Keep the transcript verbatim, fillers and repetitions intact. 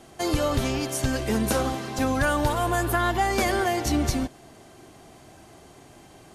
又一次远走，就让我们擦干眼泪，轻轻。